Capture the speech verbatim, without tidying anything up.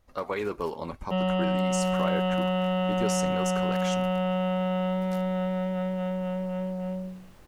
available on a public release prior to Video Singles Collection.